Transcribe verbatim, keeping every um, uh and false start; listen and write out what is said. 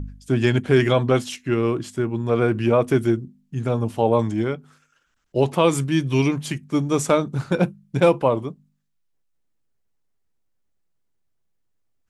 İşte yeni peygamber çıkıyor. İşte bunlara biat edin, inanın falan diye. O tarz bir durum çıktığında sen ne yapardın?